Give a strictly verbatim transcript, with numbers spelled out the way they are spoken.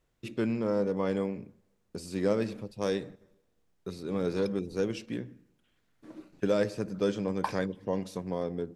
Ich bin äh, der Meinung, es ist egal, welche Partei, das ist immer dasselbe, dasselbe Spiel. Vielleicht hätte Deutschland noch eine kleine Chance nochmal mit